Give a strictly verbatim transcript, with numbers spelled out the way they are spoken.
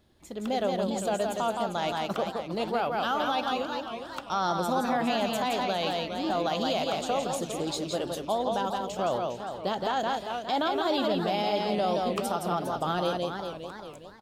to the middle when he started talking like, like Negro, I don't like you. Um, was holding her hand tight, like, you know, like he had control of the situation, but it was all about control. That, that, and I'm not even mad, you know, people talking about the bonnet.